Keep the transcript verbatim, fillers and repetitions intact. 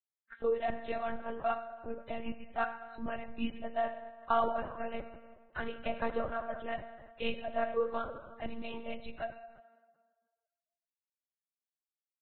सोयऱ्यात जेवण घालवा, रोट्याने दिता सुमारे वीस हजार आव्हान झाले आणि एका जेवणामधल्या एक हजार गोरवां आणि मेंढ्यांची